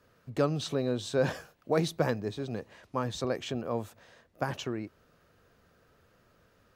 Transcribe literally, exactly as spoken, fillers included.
gunslinger's uh, waistband, this, isn't it? My selection of battery